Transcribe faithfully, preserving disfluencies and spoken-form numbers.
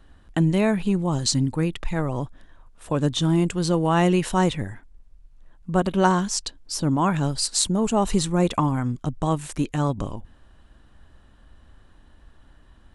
And there he was in great peril, for the giant was a wily fighter. But at last Sir Marhaus smote off his right arm above the elbow.